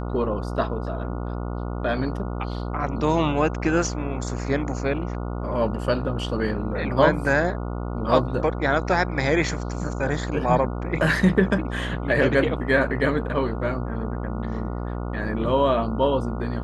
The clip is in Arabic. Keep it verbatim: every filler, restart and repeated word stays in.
كورة واستحوذ على ال- فاهم انت؟ عندهم واد كده اسمه سفيان بوفال. اه بوفال ده مش طبيعي، ال- الواد الهاف. ده الهاف ده اكبر، يعني اكتر واحد مهاري شفته في تاريخ العرب. ايوه مهاري بجد أوي. جا- جامد قوي، فاهم يعني؟ ده كان يعني اللي هو مبوظ الدنيا